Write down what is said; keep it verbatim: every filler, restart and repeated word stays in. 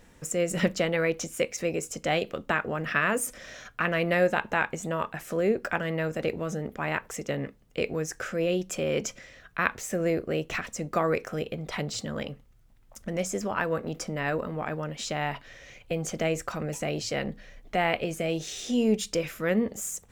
I've generated six figures to date, but that one has. And I know that that is not a fluke, and I know that it wasn't by accident. It was created absolutely categorically intentionally. And this is what I want you to know and what I want to share in today's conversation. There is a huge difference